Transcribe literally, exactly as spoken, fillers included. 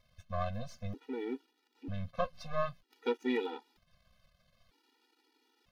minus include Leucoptera coffeela.